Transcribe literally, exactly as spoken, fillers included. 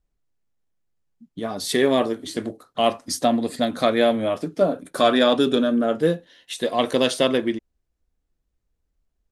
Ya şey vardı işte bu art İstanbul'da falan kar yağmıyor artık da kar yağdığı dönemlerde işte arkadaşlarla birlikte